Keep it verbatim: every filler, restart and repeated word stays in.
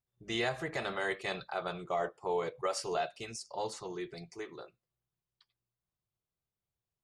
The African-American avant-garde poet Russell Atkins also lived in Cleveland.